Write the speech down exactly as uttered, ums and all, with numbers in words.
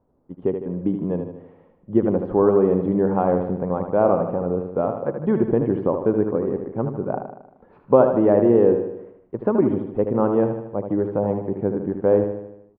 be kicked and beaten and given a swirly in junior high or something like that on account of this stuff. I do defend yourself physically if it comes to that. But the idea is, if somebody's just picking on you, like you were saying, because of your faith,